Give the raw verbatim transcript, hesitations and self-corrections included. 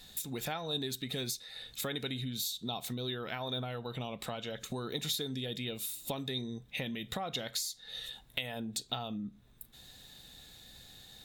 with Alan is because, for anybody who's not familiar, Alan and I are working on a project. We're interested in the idea of funding handmade projects, and um,